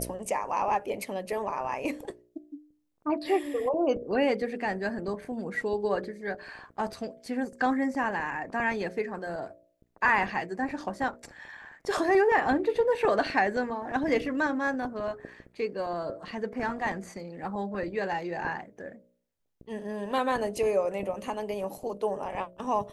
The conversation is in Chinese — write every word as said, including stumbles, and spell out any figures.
从假娃娃变成了真娃娃一样。哎，确实，我也我也就是感觉很多父母说过，就是啊，从其实刚生下来，当然也非常的爱孩子，但是好像就好像有点，嗯，这真的是我的孩子吗？然后也是慢慢的和这个孩子培养感情，然后会越来越爱，对。嗯嗯，慢慢的就有那种他能跟你互动了，然后